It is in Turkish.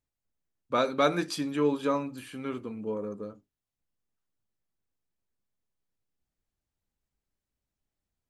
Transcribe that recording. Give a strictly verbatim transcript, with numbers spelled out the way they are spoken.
Ben, ben de Çince olacağını düşünürdüm bu arada.